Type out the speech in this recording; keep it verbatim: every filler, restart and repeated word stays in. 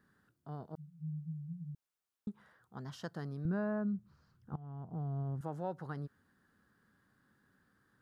On on on achète un immeuble, on on va voir pour un